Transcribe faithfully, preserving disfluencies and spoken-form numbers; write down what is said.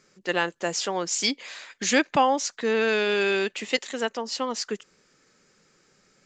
de la natation aussi. Je pense que tu fais très attention à ce que